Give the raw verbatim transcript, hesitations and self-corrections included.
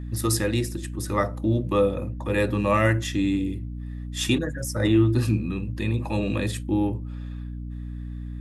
socialista, tipo, sei lá, Cuba, Coreia do Norte, China já saiu, não tem nem como, mas tipo.